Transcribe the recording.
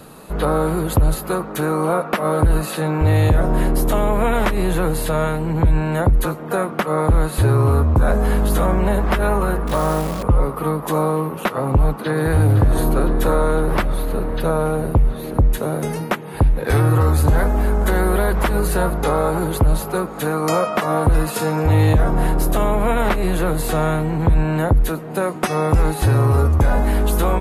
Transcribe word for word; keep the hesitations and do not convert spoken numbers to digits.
Дождь наступила осень, и я снова вижу сон. Меня кто-то бросил опять. Что мне делать, мам? Вокруг ложь, а внутри пустота, пустота, пустота. И вдруг снег превратился в дождь. Наступила осень, и я снова вижу сон. Меня кто-то бросил опять. Что